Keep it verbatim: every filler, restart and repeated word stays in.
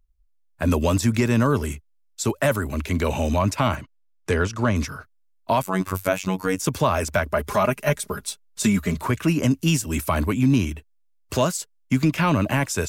And the ones who get in early so everyone can go home on time. There's Grainger, offering professional-grade supplies backed by product experts so you can quickly and easily find what you need. Plus, you can count on access